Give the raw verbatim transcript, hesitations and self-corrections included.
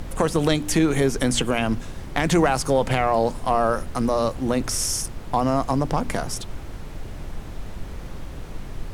Of course, the link to his Instagram and to Rascal Apparel are on the links on a, on the podcast.